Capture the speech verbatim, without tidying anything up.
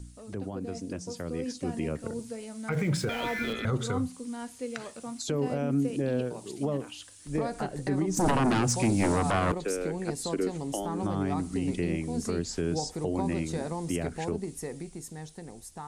the one doesn't necessarily exclude the other. I think so. I hope so. So, um, uh, well, the, uh, the reason I'm asking you about uh, sort of online reading versus owning the actual